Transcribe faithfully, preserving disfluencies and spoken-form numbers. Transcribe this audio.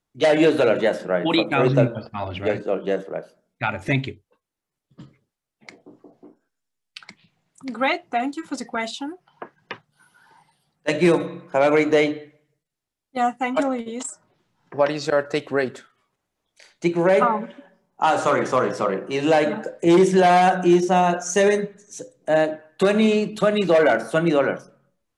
Yeah, U S dollars. Yes, right. Forty thousand U S dollars, right? Yes, yes, right. Got it. Thank you. Great. Thank you for the question. Thank you. Have a great day. Yeah. Thank you, Luis. What is your take rate? Take rate? Oh. Ah, sorry, sorry, sorry. It's like yeah. it's la it's a seven uh twenty twenty dollars twenty dollars.